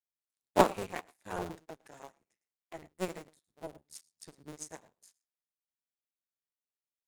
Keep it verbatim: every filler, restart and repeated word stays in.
But he had found a guide and didn't want to miss out.